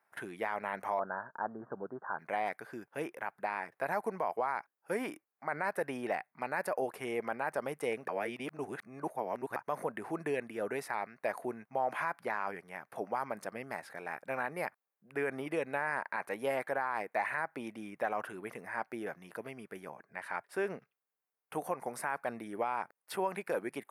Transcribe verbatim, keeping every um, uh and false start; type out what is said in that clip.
ถือยาวนานพอนะอันนี้สมมติฐานแรกก็คือเฮ้ยรับได้แต่ถ้าคุณบอกว่าเฮ้ยมันน่าจะดีแหละมันน่าจะโอเคมันน่าจะไม่เจ๊งแต่ว่าดิฟหนูลูกของลูกบางคนถือหุ้นเดือนเดียวด้วยซ้ำแต่คุณมองภาพยาวอย่างเงี้ยผมว่ามันจะไม่แมทช์กันแล้วดังนั้นเนี่ยเดือนนี้เดือนหน้าอาจจะแย่ก็ได้แต่ห้าปีดีแต่เราถือไปถึงห้าปีแบบนี้ก็ไม่มีประโยชน์นะครับซึ่งทุกคนคงทราบกันดีว่าช่วงที่เกิดวิกฤต